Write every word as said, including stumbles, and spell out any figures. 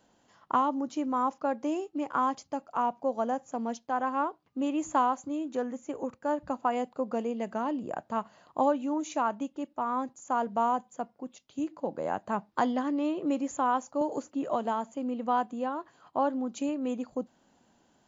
आप मुझे माफ कर दें, मैं आज तक आपको गलत समझता रहा। मेरी सास ने जल्द से उठकर कफायत को गले लगा लिया था और यूं शादी के पाँच साल बाद सब कुछ ठीक हो गया था। अल्लाह ने मेरी सास को उसकी औलाद से मिलवा दिया और मुझे मेरी खुद